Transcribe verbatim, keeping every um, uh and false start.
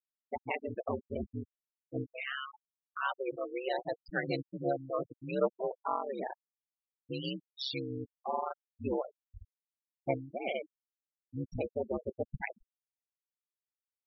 the heavens open. And now Ave Maria has turned into the most beautiful aria. These shoes are yours. And then you take a look at the price.